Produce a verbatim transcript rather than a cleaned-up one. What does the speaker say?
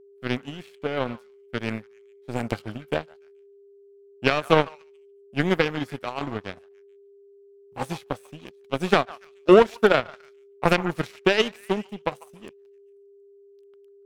für ihn einstehen und für ihn schlussendlich leiden. Ja, also, Jünger wollen wir uns nicht anschauen. Was ist passiert? Was ist an Ostern, an dem Auferstehungssonntag passiert?